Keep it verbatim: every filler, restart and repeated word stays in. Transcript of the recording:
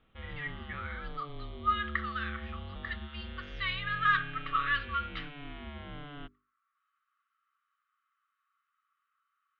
Did you know that the word commercial can mean the same as advertisement?